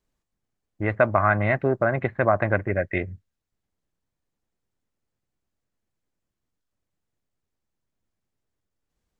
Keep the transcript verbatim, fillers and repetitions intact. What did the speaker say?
ये सब बहाने हैं, तू पता नहीं किससे बातें करती रहती है।